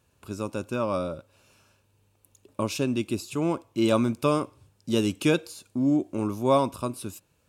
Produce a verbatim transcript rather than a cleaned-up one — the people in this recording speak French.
Le présentateur euh, enchaîne des questions et en même temps, il y a des cuts où on le voit en train de se faire